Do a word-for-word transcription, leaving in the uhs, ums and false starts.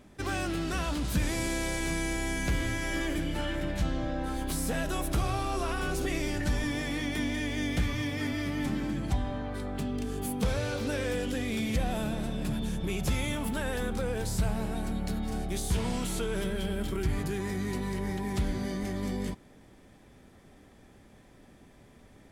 Нам ти, все довкола зміни, впевнений я, мій дім в небесах, Ісусе, прийди.